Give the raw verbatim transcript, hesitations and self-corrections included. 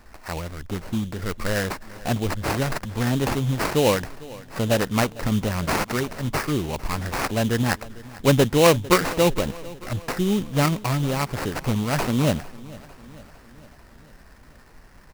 however, give heed to her prayers, and was just brandishing his sword so that it might come down straight and true upon her slender neck, when the door burst open, and two young army officers came rushing in.